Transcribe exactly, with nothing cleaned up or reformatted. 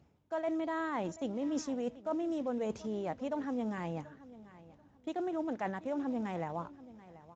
ก็เล่นไม่ได้สิ่งไม่มีชีวิตก็ไม่มีบนเวทีอ่ะพี่ต้องทำยังไงอ่ะพี่ก็ไม่รู้เหมือนกันนะพี่ต้องทำยังไงแล้วอ่ะ